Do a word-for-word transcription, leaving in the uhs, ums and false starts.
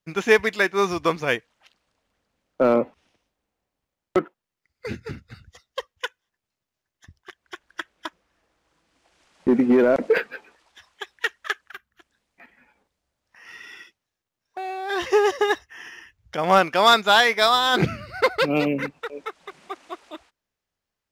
ఎంతసేపు ఇట్లా అవుతుందో చూద్దాం సాయి. తిరిగిరా కమాన్ కమాన్ సాయి కమాన్.